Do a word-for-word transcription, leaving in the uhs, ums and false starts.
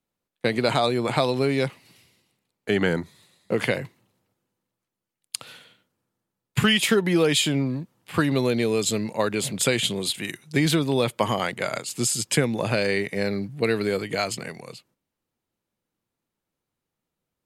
Can I get a hallelujah? Amen. Okay. Pre-tribulation, premillennialism, or dispensationalist view. These are the Left Behind guys. This is Tim LaHaye and whatever the other guy's name was.